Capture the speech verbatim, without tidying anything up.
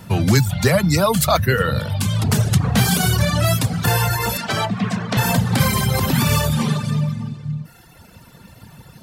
with Danielle Tucker.